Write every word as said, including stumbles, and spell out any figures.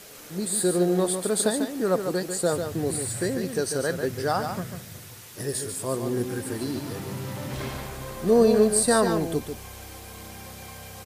Vissero il nostro esempio, la purezza atmosferica sarebbe già le sue formule preferite. Noi non siamo un